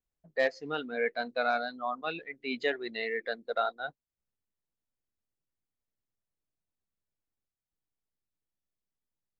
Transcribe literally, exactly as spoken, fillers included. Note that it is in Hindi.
डेसिमल में रिटर्न कराना है, नॉर्मल इंटीजर भी नहीं रिटर्न कराना।